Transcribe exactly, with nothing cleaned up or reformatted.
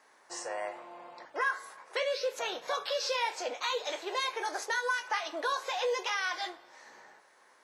Say. Ross, finish your tea, tuck your shirt in, eh? And if you make another smell like that, you can go sit in the garden.